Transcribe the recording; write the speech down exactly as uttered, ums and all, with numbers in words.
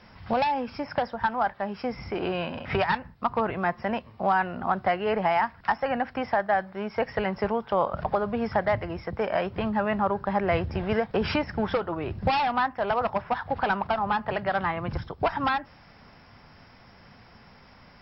والله heshiiskaas waxaan u arkaa heshiis fiican ma ka hor imaadsani waan waan taageerayaa asaga naftiisa hadaad His Excellency Ruto qodobihiisa hadaad dhageysatay I think habeen hore ka hadlayay T V-da heshiiska uu soo dhaweeyay waayo maanta labada qof wax ku kala maqan oo maanta la garanayo ma jirto wax maanta